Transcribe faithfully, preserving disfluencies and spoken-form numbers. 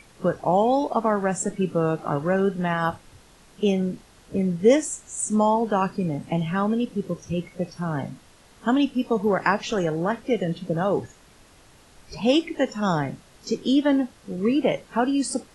put all of our recipe book, our roadmap in, in this small document, and how many people take the time? How many people who are actually elected and took an oath take the time to even read it? How do you support